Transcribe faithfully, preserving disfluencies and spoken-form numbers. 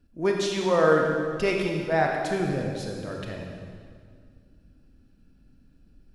Which you are taking back to him, said D'Artagnan.